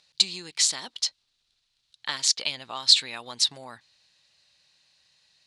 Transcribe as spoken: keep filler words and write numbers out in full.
"Do you accept?" asked Anne of Austria once more.